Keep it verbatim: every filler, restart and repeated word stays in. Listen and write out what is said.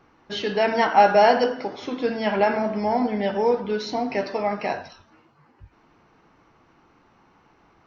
Monsieur Damien Abad, pour soutenir l'amendement numéro deux cent quatre-vingt-quatre.